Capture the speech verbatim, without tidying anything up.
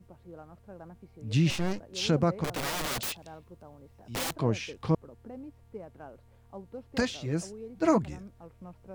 Dzisiaj trzeba kontrolować jakość. Też jest drogie.